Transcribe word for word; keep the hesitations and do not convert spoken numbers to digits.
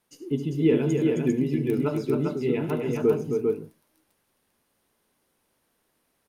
Étudie à l'Institut de musique de Varsovie et à Ratisbonne.